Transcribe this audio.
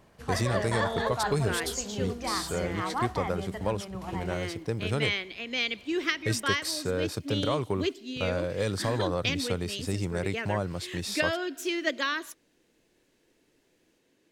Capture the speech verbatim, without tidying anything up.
Ja siin on tegelikult kaks põhjust, miks, miks krüptodel niisugune valus kukkumine septembris oli. Esiteks septembri algul El Salvador, mis oli siis esimene riik maailmas, mis